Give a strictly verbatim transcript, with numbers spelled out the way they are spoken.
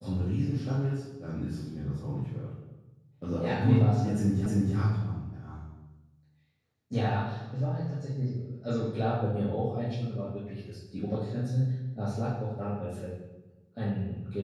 so 'ne Riesenschlange ist, dann ist es mir das auch nicht wert. Also, äh, Ja, mir gut, war's jetzt halt in jetzt in Japan, ja. Ja, es war halt tatsächlich also klar, bei mir auch, eine Stunde war wirklich das die Obergrenze. Das lag auch daran, weil's halt ein